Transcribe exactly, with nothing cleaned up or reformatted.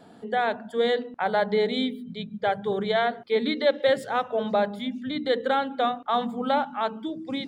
L'État actuel à la dérive dictatoriale que l'U D P S a combattu plus de trente ans en voulant à tout prix